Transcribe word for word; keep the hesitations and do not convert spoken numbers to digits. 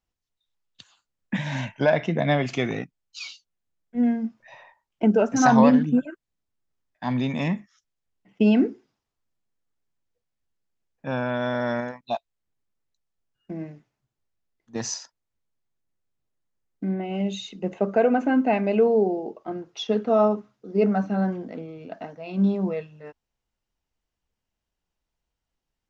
لا اكيد هنعمل كده يعني. مم. انتوا اصلا بس حوار عاملين ال- ثيم؟ عاملين ايه؟ ثيم. آه لا. لسه. مش بتفكروا مثلا تعملوا أنشطة غير مثلا الأغاني وال